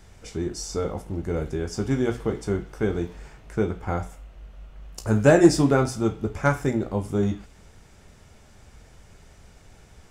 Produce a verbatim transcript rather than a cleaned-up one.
actually it's uh, often a good idea. So do the earthquake to clearly clear the path. And then it's all down to the, the pathing of the